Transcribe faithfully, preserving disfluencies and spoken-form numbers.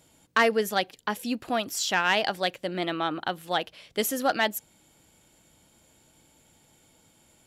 I was like a few points shy of like the minimum of like, this is what med